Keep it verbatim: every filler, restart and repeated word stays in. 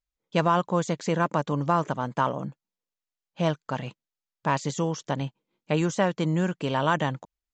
ja valkoiseksi rapatun valtavan talon. Helkkari, pääsi suustani ja jysäytin nyrkillä ladan